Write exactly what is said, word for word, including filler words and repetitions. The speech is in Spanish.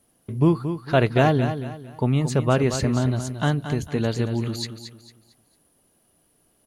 Bug Jargal comienza varias semanas antes de la revolución.